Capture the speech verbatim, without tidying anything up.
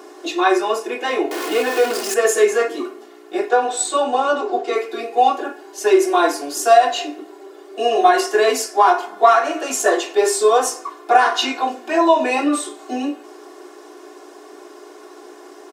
vinte mais onze, trinta e um. E ainda temos dezesseis aqui. Então, somando, o que que tu encontra? seis mais um, sete. um mais três, quatro. quarenta e sete pessoas praticam pelo menos um